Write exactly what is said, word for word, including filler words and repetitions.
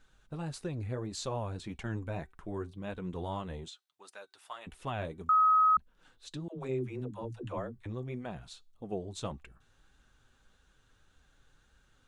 The last thing Harry saw as he turned back towards Madame Delaunay's was that defiant flag of still waving above the dark and looming mass of Old Sumter.